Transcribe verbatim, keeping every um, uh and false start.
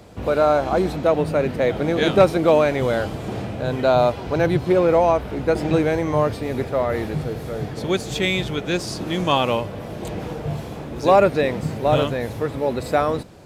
But uh, I use a double-sided tape, and it, yeah. it doesn't go anywhere. And uh, whenever you peel it off, it doesn't leave any marks in your guitar either. So, it's very cool. So what's changed with this new model? Is a lot it, of things. A lot no? of things. First of all, the sounds.